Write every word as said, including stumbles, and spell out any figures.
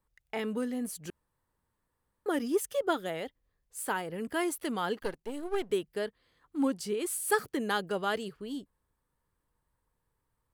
Ambulance driver मरीज के बगैर सायरन का इस्तेमाल करते हुए देखकर मुझे सख्त नागवारी हुई।